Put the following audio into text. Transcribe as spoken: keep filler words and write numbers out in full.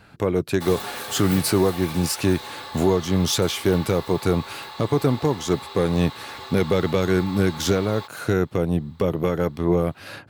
Palottiego przy ulicy Łagiewnickiej w Łodzi, msza święta, a potem, a potem pogrzeb pani Barbary Grzelak. Pani Barbara była